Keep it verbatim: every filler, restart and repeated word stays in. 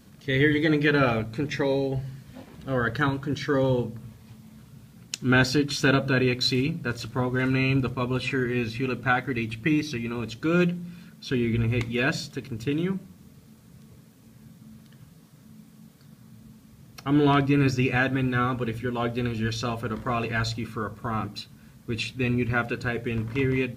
Okay, here you're going to get a control or account control message, setup.exe. That's the program name. The publisher is Hewlett Packard H P, so you know it's good. So you're going to hit yes to continue. I'm logged in as the admin now, but if you're logged in as yourself, it'll probably ask you for a prompt, which then you'd have to type in period